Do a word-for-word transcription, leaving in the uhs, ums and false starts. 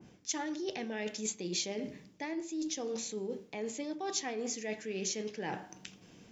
Changi M R T Station, Tan Si Chong Su and Singapore Chinese Recreation Club.